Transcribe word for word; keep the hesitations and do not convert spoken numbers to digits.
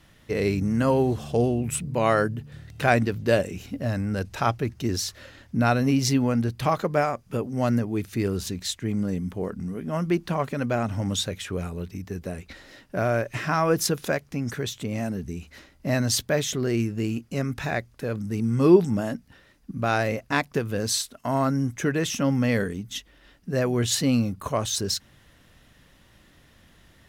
A no-holds-barred kind of day, and the topic is not an easy one to talk about, but one that we feel is extremely important. We're going to be talking about homosexuality today, uh, how it's affecting Christianity, and especially the impact of the movement by activists on traditional marriage that we're seeing across this.